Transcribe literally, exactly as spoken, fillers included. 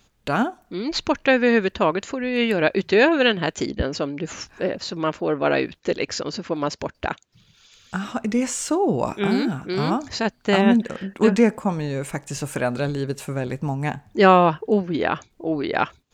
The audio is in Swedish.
Mm, sporta överhuvudtaget får du ju göra utöver den här tiden som, du, som man får vara ute liksom, så får man sporta. Ah, det är så. Mm, ah, mm. Ah. så att, ja, men, och det kommer ju faktiskt att förändra livet för väldigt många. Ja, oh ja, oh ja.